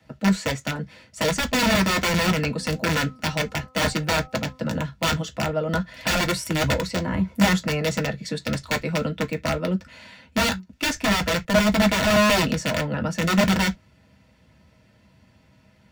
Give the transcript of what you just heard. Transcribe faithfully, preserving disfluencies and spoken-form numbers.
pusseistaan sellaisia palveluita, joita ei nähdä niin kuin sen kunnan taholta täysin välttämättömänä vanhuspalveluna, just siivous ja näin. Just niin, esimerkiksi just tämmöiset kotihoidon tukipalvelut. Ja keskiaikainen, että näitä on niin iso ongelma. Se